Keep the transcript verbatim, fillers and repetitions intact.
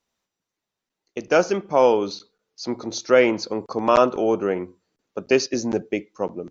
It does impose some constraints on command ordering, but this isn't a big problem.